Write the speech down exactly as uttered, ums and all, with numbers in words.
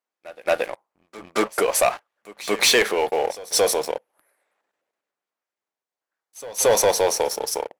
なんていうのブックをさ、ブックシェルフをこう、そうそうそうそう。そうそうそうそうそうそう。